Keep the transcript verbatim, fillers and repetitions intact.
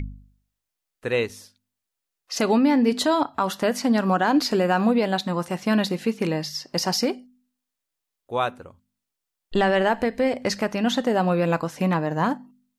Tres. Según me han dicho, a usted, señor Morán, se le dan muy bien las negociaciones difíciles. ¿Es así? Cuatro. La verdad, Pepe, es que a ti no se te da muy bien la cocina, ¿verdad?